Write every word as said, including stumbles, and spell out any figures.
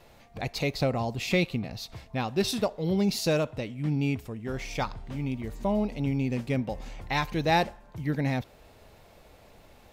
It takes out all the shakiness. Now, this is the only setup that you need for your shop. You need your phone and you need a gimbal. After that, you're gonna have